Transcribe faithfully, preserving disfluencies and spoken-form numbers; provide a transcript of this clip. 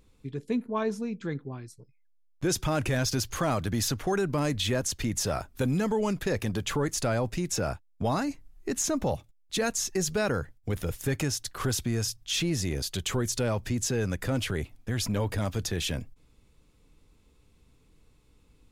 You to think wisely, drink wisely. This podcast is proud to be supported by Jets Pizza, the number one pick in Detroit-style pizza. Why? It's simple. Jets is better. With the thickest, crispiest, cheesiest Detroit-style pizza in the country, there's no competition.